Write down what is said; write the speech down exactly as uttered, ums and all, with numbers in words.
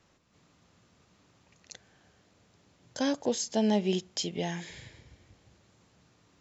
как установить тебя